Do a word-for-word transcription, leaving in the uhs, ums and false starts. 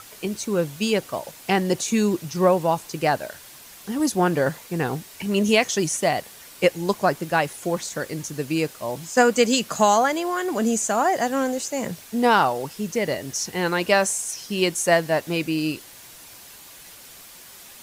into a vehicle and the two drove off together. I always wonder, you know, I mean, he actually said it looked like the guy forced her into the vehicle. So did he call anyone when he saw it? I don't understand. No, he didn't. And I guess he had said that maybe